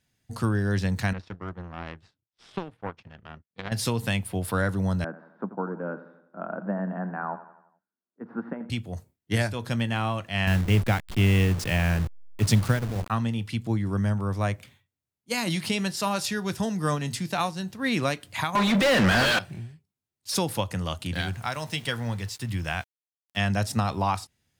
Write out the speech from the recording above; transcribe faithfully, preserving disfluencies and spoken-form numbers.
careers and kind of suburban lives. So fortunate, man. Yeah. And so thankful for everyone that supported us uh, then and now. It's the same people. Yeah. Still coming out and they've got kids, and it's incredible how many people you remember of like, yeah, you came and saw us here with Homegrown in two thousand three. Like, how have you been, man? Yeah. So fucking lucky, dude. Yeah. I don't think everyone gets to do that. And that's not lost